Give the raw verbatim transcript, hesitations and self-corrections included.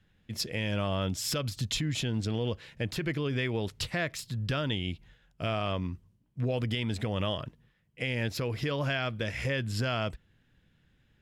and on substitutions and a little, and typically they will text Dunny um, while the game is going on. And so he'll have the heads up.